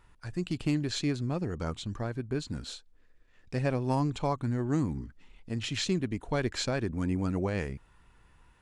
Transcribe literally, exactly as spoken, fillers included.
I think he came to see his mother about some private business. They had a long talk in her room, and she seemed to be quite excited when he went away.